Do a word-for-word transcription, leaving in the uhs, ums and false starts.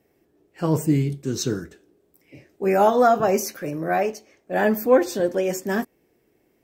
healthy dessert. We all love ice cream, right? But unfortunately, it's not